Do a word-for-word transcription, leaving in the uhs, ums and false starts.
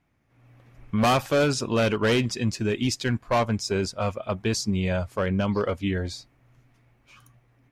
Mahfuz led raids into the eastern provinces of Abyssinia for a number of years.